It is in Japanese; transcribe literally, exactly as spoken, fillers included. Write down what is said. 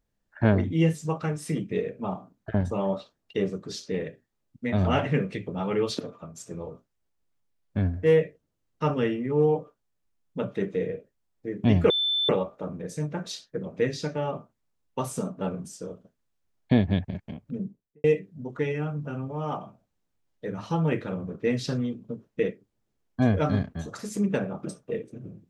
はい。イエスばかりすぎて、まあ、はい。そのまま継続して、ね、うん。離れるの結構名残惜しかったんですけど、うん。で、ハノイを、まあ、出て、で、うん。陸路だったんで、選択肢っていうのは電車かバスなんてあるんですよ。うん。うん。うん。うん。で、僕選んだのは、えーハノイからの電車に乗って、うん。あの、うん。国鉄みたいなのがあって、